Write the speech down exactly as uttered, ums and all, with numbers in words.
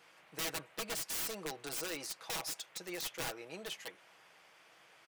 They're the biggest single disease cost to the Australian industry.